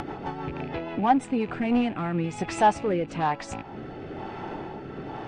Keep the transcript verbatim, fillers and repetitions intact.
Once the Ukrainian army successfully attacks